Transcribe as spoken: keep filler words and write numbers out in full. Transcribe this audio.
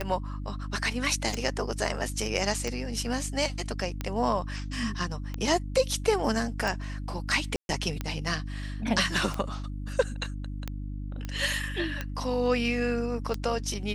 でも、わかりました。ありがとうございます。じゃあやらせるようにしますね。とか言っても、あの、やってきてもなんか、こう書いてるだけみたいな、あの、こういうご当地に